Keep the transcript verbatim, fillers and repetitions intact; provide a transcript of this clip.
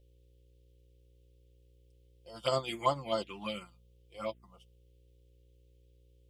There's only one way to learn: The Alchemist.